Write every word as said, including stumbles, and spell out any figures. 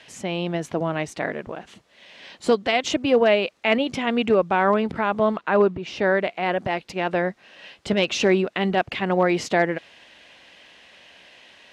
same as the one I started with. So that should be a way, anytime you do a borrowing problem, I would be sure to add it back together to make sure you end up kind of where you started.